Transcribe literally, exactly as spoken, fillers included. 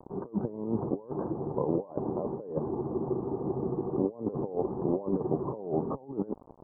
propane work or what? I'll tell you. Wonderful, wonderful cold. Colder than